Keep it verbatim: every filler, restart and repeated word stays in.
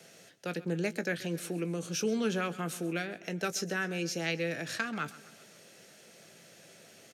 Dat ik me lekkerder ging voelen, me gezonder zou gaan voelen. En dat ze daarmee zeiden, uh, ga maar.